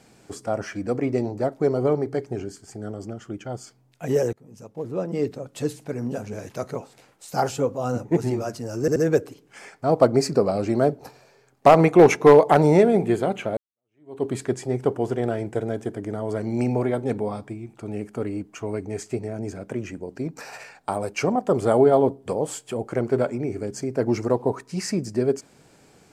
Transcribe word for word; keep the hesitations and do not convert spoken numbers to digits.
Starší. Dobrý deň, ďakujeme veľmi pekne, že ste si na nás našli čas. A ja ďakujem za pozvanie, je to čest pre mňa, že aj takého staršieho pána pozývate na debety. Naopak, my si to vážime. Pán Mikloško, ani neviem, kde začať. Životopis, keď si niekto pozrie na internete, tak je naozaj mimoriadne bohatý. To niektorý človek nestihne ani za tri životy. Ale čo ma tam zaujalo dosť, okrem teda iných vecí, tak už v rokoch devätnásť